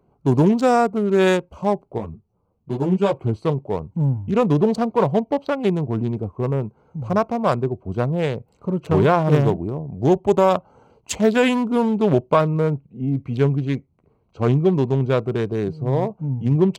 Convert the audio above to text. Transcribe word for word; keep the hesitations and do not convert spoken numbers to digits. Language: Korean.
노동자들의 파업권, 노동조합 결성권, 음. 이런 노동상권은 헌법상에 있는 권리니까 그거는 음. 탄압하면 안 되고 보장해 그렇죠. 줘야 하는 네. 거고요. 무엇보다 최저임금도 못 받는 이 비정규직 저임금 노동자들에 대해서 음. 음. 임금